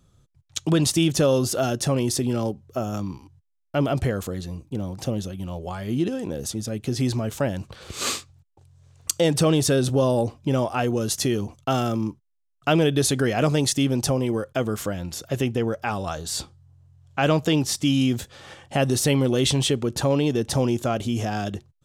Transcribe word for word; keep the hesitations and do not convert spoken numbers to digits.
when Steve tells uh, Tony, he said, you know, um, I'm, I'm paraphrasing, you know, Tony's like, you know, why are you doing this? He's like, because he's my friend. And Tony says, well, you know, I was too. Um, I'm going to disagree. I don't think Steve and Tony were ever friends. I think they were allies. I don't think Steve had the same relationship with Tony that Tony thought he had